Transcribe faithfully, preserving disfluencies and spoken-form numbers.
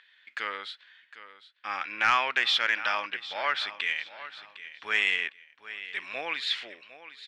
Because, because uh, now they're shutting down the bars again. But the mall is full.